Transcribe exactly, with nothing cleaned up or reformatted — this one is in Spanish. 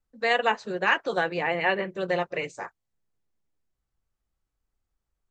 ver la ciudad todavía eh, adentro de la presa.